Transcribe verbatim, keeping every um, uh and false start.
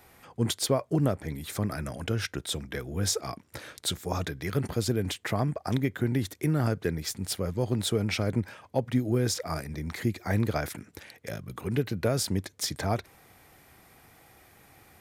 Und zwar unabhängig von einer Unterstützung der U S A. Zuvor hatte deren Präsident Trump angekündigt, innerhalb der nächsten zwei Wochen zu entscheiden, ob die U S A in den Krieg eingreifen. Er begründete das mit, Zitat,